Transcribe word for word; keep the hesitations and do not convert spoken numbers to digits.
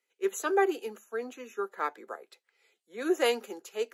If somebody infringes your copyright, you then can take